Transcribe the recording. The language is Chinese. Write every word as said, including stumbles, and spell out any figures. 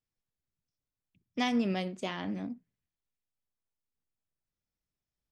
那你们家呢？